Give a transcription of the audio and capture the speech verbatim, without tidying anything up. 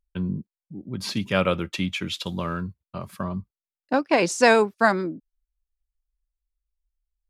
and would seek out other teachers to learn uh, from. Okay, so from